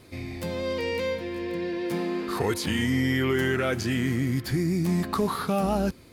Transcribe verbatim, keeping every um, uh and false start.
Хотіли радіти, кохати.